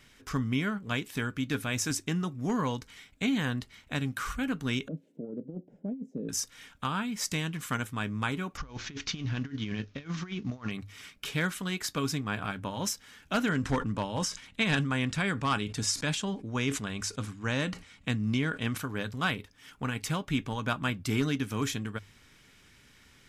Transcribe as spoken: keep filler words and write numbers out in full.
premier light therapy devices in the world and at incredibly affordable prices. I stand in front of my Mito Pro fifteen hundred unit every morning, carefully exposing my eyeballs, other important balls, and my entire body to special wavelengths of red and near-infrared light. When I tell people about my daily devotion to